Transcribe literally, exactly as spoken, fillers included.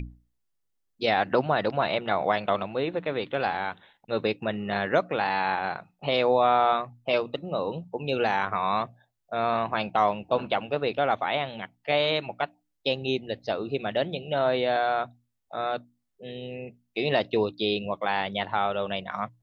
Dạ đúng rồi, đúng rồi, em nào hoàn toàn đồng ý với cái việc đó là người Việt mình à, rất là theo ờ, theo tín ngưỡng, cũng như là họ ờ, hoàn toàn tôn trọng cái việc đó là phải ăn mặc cái một cách trang nghiêm lịch sự khi mà đến những nơi ờ, ờ, ừm, kiểu như là chùa chiền hoặc là nhà thờ đồ này nọ.